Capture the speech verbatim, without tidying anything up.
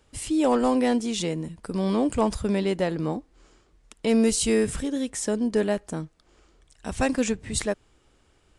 fille en langue indigène, que mon oncle entremêlait d'allemand, et Monsieur Fridriksson de latin, afin que je puisse la